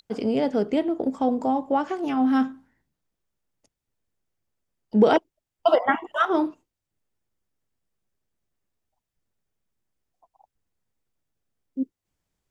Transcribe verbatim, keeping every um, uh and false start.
Chị nghĩ là thời tiết nó cũng không có quá khác nhau ha. Bữa có bị nắng quá không?